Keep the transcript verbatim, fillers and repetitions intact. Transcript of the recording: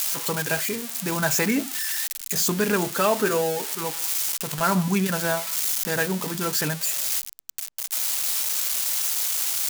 cortometraje de una serie. Es súper rebuscado, pero lo, lo tomaron muy bien, o sea, de verdad que es un capítulo excelente.